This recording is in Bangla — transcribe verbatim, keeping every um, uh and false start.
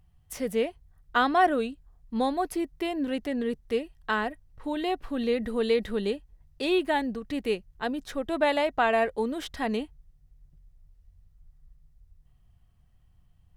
ছে যে আমারৈ মম চিত্তে নৃত্যে নৃত্যে আর ফুলে ফুলে ঢলে ঢলে এই গান দুটিতে আমি ছোটোবেলায় পাড়ার অনুষ্ঠানে